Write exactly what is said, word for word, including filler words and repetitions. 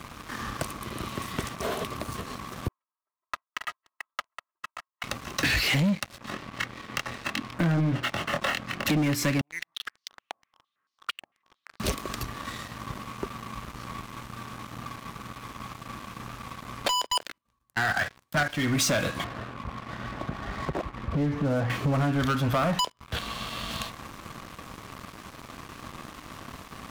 Okay. Um, give me a second. Alright, factory reset it. Here's the one hundred version five.